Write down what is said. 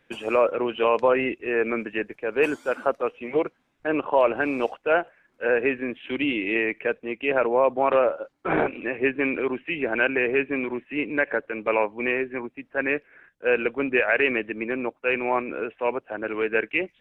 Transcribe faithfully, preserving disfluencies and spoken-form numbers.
رجابای من بجد کذل سر خط سیمور هن خال هن نقطه هزن سوری کتنیکی هر وها بار هزن روسی هن ل هزن روسی نکتن بلافونه هزن روسی تنه لگند عریم دمین نقطه نوان ثابت هن الویدرکی